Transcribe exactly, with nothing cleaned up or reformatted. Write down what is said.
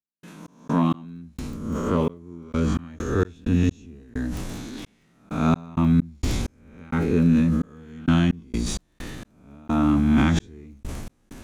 from the girl who was my first initiator. Um, back in the early nineties. Um, actually,